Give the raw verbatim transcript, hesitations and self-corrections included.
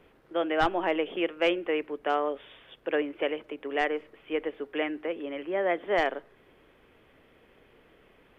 donde vamos a elegir veinte diputados provinciales titulares, siete suplentes, y en el día de ayer